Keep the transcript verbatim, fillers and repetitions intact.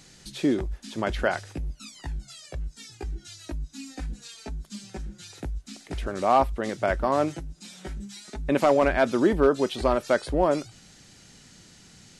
two to my track. I can turn it off, bring it back on. And if I want to add the reverb, which is on effects one,